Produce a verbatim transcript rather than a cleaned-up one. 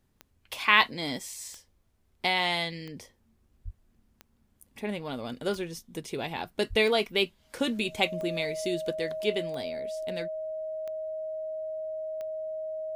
Katniss and I'm trying to think of one other one. Those are just the two I have. But they're like, they could be technically Mary Sue's, but they're given layers, and they're